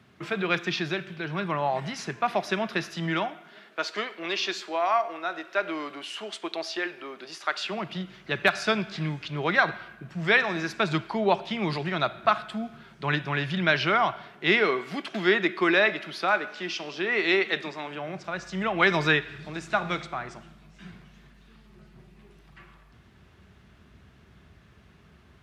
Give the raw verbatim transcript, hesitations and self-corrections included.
Le fait de rester chez elle toute la journée devant leur ordi, c'est pas forcément très stimulant, parce qu'on est chez soi, on a des tas de, de sources potentielles de, de distraction, et puis il n'y a personne qui nous, qui nous regarde. Vous pouvez aller dans des espaces de coworking, aujourd'hui il y en a partout dans les, dans les villes majeures, et euh, vous trouvez des collègues et tout ça avec qui échanger, et être dans un environnement de travail stimulant. Vous voyez, dans des, dans des Starbucks par exemple.